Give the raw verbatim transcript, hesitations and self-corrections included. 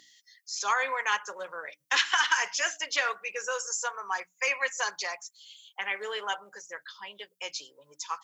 Sorry, we're not delivering. Just a joke, because those are some of my favorite subjects. And I really love them because they're kind of edgy when you talk